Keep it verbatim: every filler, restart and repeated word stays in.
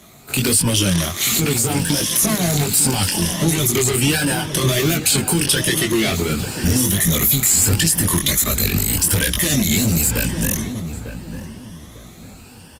do smażenia, w których zamknę całą moc smaku. Mówiąc bez owijania, to najlepszy kurczak, jakiego jadłem. Nowy Knorrfix, soczysty kurczak z patelni, z torebkami i niezbędny.